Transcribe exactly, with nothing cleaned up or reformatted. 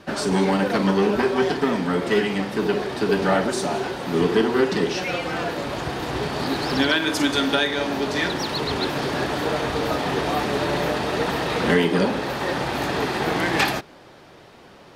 So we want to come a little bit with the boom, rotating it to the to the driver's side. A little bit of rotation. Nödvändigt med en bägge rotation. There you go.